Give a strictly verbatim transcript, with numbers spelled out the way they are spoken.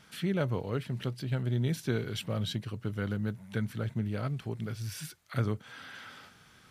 Fehler bei euch und plötzlich haben wir die nächste spanische Grippewelle mit dann vielleicht Milliarden Toten. Das ist also